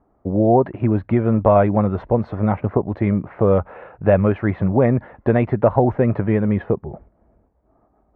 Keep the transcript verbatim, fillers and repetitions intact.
award he was given by one of the sponsors of the national football team for their most recent win, donated the whole thing to Vietnamese football.